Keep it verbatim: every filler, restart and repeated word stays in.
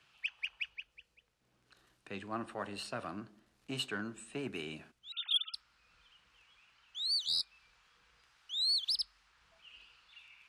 Page one forty-seven, Eastern Phoebe.